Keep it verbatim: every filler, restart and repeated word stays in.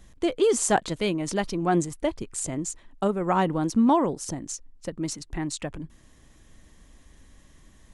"There is such a thing as letting one's aesthetic sense override one's moral sense," said Missus Panstreppon.